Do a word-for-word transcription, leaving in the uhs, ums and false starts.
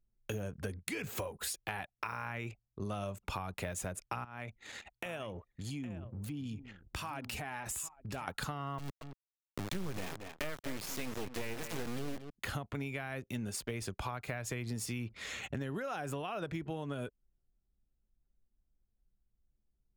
uh, the good folks at I Love Podcasts. That's I L U V podcasts dot com. Doing that every single day. This is a new company, guys, in the space of podcast agency, and they realize a lot of the people in the